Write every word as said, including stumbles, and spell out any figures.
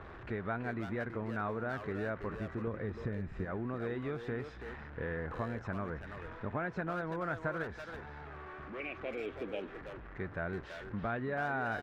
que van a lidiar con una obra que lleva por título Esencia. Uno de ellos es eh, Juan Echanove. Don Juan Echanove, muy buenas tardes. Buenas tardes, ¿qué tal? ¿Qué tal? Vaya,